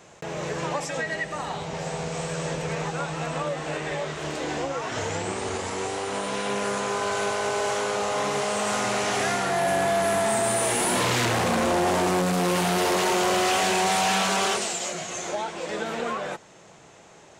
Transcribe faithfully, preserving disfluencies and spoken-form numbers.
Attention à la départ.